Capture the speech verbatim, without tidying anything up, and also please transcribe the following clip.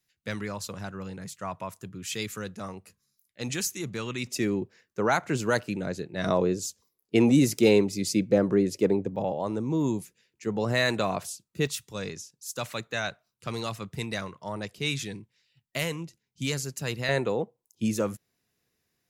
Bembry also had a really nice drop off to Boucher for a dunk. And just the ability to, the Raptors recognize it now, is in these games, you see Bembry is getting the ball on the move, dribble handoffs, pitch plays, stuff like that, coming off a pin down on occasion. And he has a tight handle. He's a